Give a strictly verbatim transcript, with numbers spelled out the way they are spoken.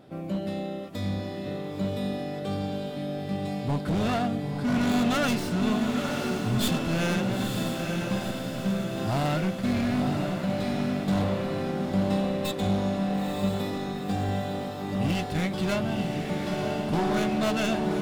僕は車椅子を押して歩く。いい天気だね、公園まで